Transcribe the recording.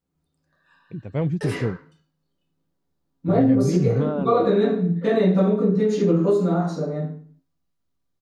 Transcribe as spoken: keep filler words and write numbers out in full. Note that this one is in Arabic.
انت فاهم؟ شفت الشغل ما ماشي، بس دي يعجبنيش حته بقى غلط ال- ان انت تتخانق، انت ممكن تمشي بالحسنى احسن يعني.